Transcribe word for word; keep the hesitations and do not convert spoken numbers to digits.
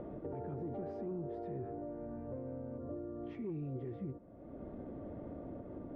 because it just seems to change as you